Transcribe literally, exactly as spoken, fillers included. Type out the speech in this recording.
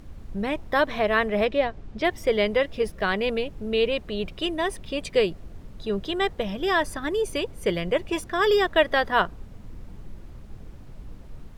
मैं तब हैरान रह गया जब सिलेंडर खिसकाने में मेरे पीठ की नस खिंच गई, क्योंकि मैं पहले आसानी से सिलेंडर खिसका लिया करता था।